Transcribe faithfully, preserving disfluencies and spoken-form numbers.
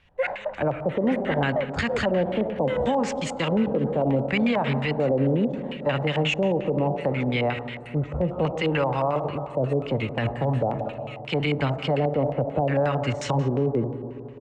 Alors ça commence par un très très long texte en prose qui se termine comme ça. Mon pays arrivait dans la nuit, vers des régions où commence la lumière. Il pressentait l'aurore, il savait qu'elle est un combat, qu'elle est dans, qu'elle a dans sa pâleur des sanglots des